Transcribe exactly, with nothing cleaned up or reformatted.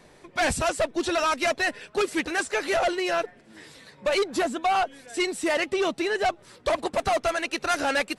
पैसा सब कुछ लगा के आते हैं, कोई फिटनेस का ख्याल नहीं यार। भाई जज्बा सिंसियरिटी होती है ना जब, तो आपको पता होता है मैंने कितना खाना है,